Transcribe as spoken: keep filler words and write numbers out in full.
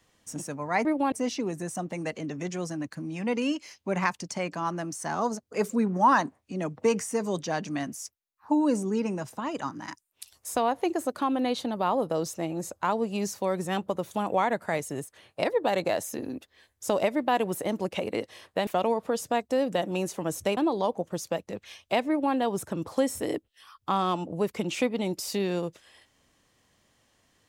and civil rights everyone's issue? Is this something that individuals in the community would have to take on themselves? If we want, you know, big civil judgments, who is leading the fight on that? So I think it's a combination of all of those things. I will use, for example, the Flint water crisis. Everybody got sued. So everybody was implicated. That federal perspective, that means from a state and a local perspective, everyone that was complicit um, with contributing to